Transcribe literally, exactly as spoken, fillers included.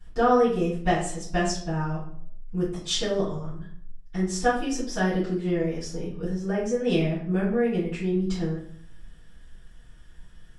Dolly gave Bess his best bow, with the chill on, and Stuffy subsided luxuriously, with his legs in the air, murmuring in a dreamy tone,